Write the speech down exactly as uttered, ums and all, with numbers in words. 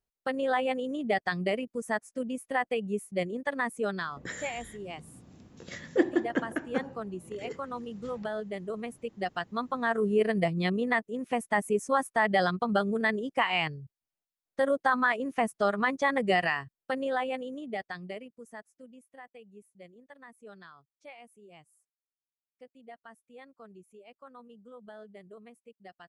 Penilaian ini datang dari Pusat Studi Strategis dan Internasional (C S I S). Ketidakpastian kondisi ekonomi global dan domestik dapat mempengaruhi rendahnya minat investasi swasta dalam pembangunan I K N, terutama investor mancanegara. Penilaian ini datang dari Pusat Studi Strategis dan Internasional (C S I S). Ketidakpastian kondisi ekonomi global dan domestik dapat